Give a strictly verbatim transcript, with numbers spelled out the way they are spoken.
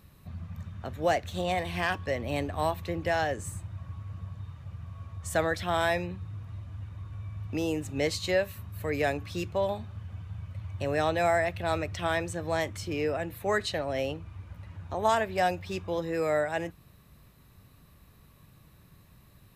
of what can happen and often does. Summertime means mischief for young people, and we all know our economic times have lent to, unfortunately, a lot of young people who are un